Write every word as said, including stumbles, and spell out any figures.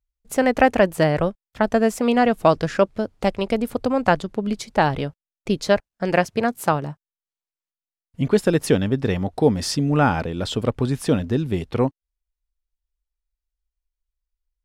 Lezione trecentotrenta tratta del seminario Photoshop, tecniche di fotomontaggio pubblicitario. Teacher Andrea Spinazzola. In questa lezione vedremo come simulare la sovrapposizione del vetro